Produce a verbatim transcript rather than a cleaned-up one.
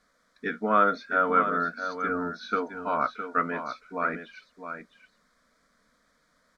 It was, however, still so hot from its flight